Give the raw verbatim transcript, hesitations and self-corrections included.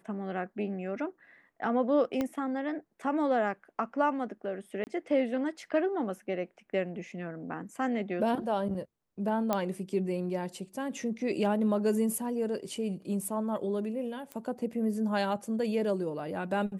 tam olarak bilmiyorum. Ama bu insanların tam olarak aklanmadıkları sürece televizyona çıkarılmaması gerektiklerini düşünüyorum ben. Sen ne Ben diyorsun? de aynı ben de aynı fikirdeyim gerçekten. Çünkü yani magazinsel yara şey insanlar olabilirler fakat hepimizin hayatında yer alıyorlar. Ya ben